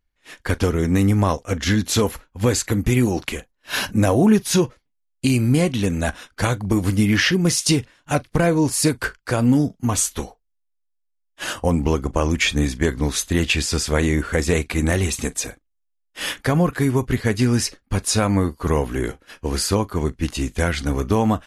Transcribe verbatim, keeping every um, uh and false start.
которую нанимал от жильцов в Эском переулке, на улицу и медленно, как бы в нерешимости, отправился к Кану-мосту. Он благополучно избегнул встречи со своей хозяйкой на лестнице. Каморка его приходилась под самую кровлю высокого пятиэтажного дома